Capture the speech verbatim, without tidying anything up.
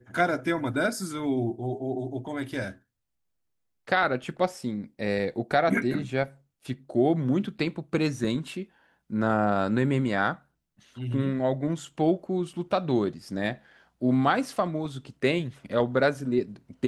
Karatê é uma dessas ou, ou, ou, ou como é que é? Cara, tipo assim, é, o karatê ele já ficou muito tempo presente na, no M M A Uhum. com alguns poucos lutadores, né? O mais famoso que tem é o brasileiro.